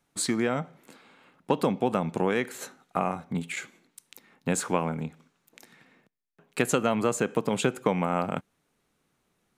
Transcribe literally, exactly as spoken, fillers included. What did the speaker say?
úsilia, potom podám projekt a nič. Neschválený. Keď sa dám zase potom všetkom a